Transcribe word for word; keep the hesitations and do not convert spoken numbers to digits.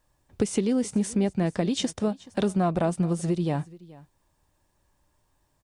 Поселилось несметное количество разнообразного зверья.